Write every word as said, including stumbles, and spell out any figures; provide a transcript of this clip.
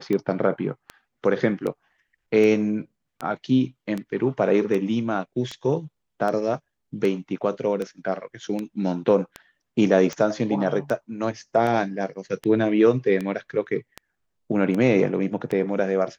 ir tan rápido. Por ejemplo, en, aquí en Perú, para ir de Lima a Cusco, tarda veinticuatro horas en carro, que es un montón. Y la distancia en línea Wow. recta no es tan larga. O sea, tú en avión te demoras creo que una hora y media, lo mismo que te demoras de Barcelona